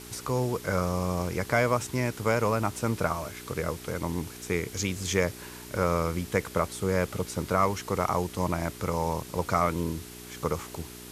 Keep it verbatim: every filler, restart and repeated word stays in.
Uh, jaká je vlastně tvoje role na centrále Škody Auto? Jenom chci říct, že uh, Vítek pracuje pro centrálu Škoda Auto, ne pro lokální Škodovku.